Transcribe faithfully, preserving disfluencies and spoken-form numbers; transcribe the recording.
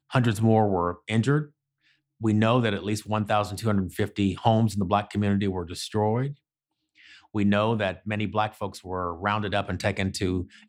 Hundreds more were injured. We know that at least one thousand two hundred fifty homes in the Black community were destroyed. We know that many Black folks were rounded up and taken to